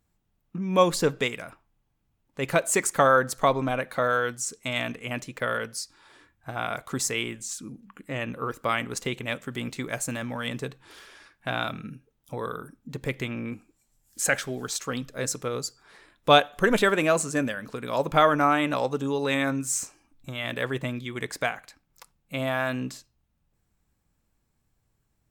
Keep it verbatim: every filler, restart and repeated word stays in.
most of beta. They cut six cards, problematic cards and anti-cards. Uh, Crusades and Earthbind was taken out for being too S and M oriented, um, or depicting sexual restraint, I suppose. But pretty much everything else is in there, including all the Power Nine, all the dual lands, and everything you would expect. And